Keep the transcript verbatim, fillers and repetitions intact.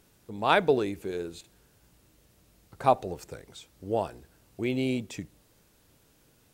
My belief is a couple of things. One, we need to